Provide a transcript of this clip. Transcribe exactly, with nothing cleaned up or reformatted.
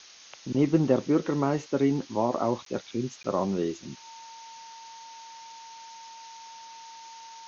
Neben der Bürgermeisterin war auch der Künstler anwesend.